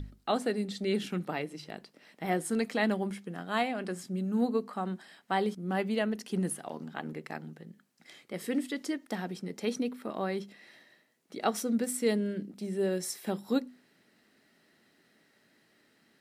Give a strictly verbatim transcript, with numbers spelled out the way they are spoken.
außer den Schnee schon bei sich hat. Daher ist so eine kleine Rumspinnerei und das ist mir nur gekommen, weil ich mal wieder mit Kindesaugen rangegangen bin. Der fünfte Tipp, da habe ich eine Technik für euch, die auch so ein bisschen dieses verrückte